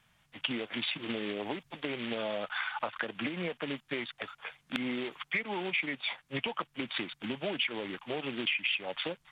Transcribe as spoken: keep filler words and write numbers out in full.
такие агрессивные выпады, оскорбления полицейских. И в первую очередь не только полицейский, любой человек может защищаться.